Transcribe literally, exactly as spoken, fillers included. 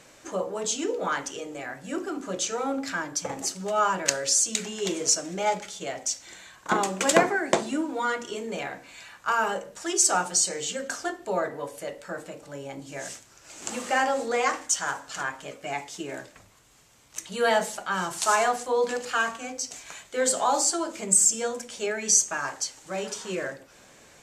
put what you want in there. You can put your own contents, water, C Ds, a med kit, uh, whatever you want in there. Uh, police officers, your clipboard will fit perfectly in here. You've got a laptop pocket back here. You have a file folder pocket. There's also a concealed carry spot right here.